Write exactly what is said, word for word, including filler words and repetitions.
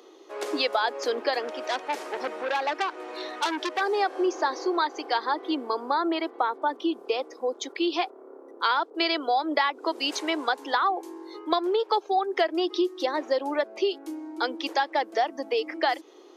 ये बात सुनकर अंकिता को बहुत बुरा लगा। अंकिता ने अपनी सासू माँ से कहा कि मम्मा, मेरे पापा की डेथ हो चुकी है, आप मेरे मॉम डैड को बीच में मत लाओ। मम्मी को फोन करने की क्या जरूरत थी? अंकिता का दर्द देखकर